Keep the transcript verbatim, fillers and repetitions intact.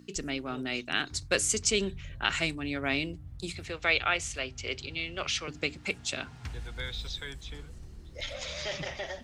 reader may well know that, but sitting at home on your own, you can feel very isolated. You know, you're not sure of the bigger picture.